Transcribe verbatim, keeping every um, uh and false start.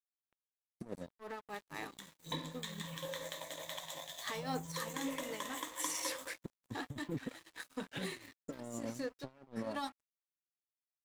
네네. 뭐라고 할까요? 좀 자연 자연의 맛? 어, 좀 그런